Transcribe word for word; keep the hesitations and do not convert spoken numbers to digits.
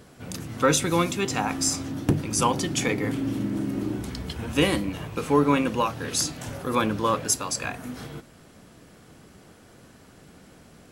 First we're going to attacks, exalted trigger. Then, before we're going to blockers, we're going to blow up the Spellskite.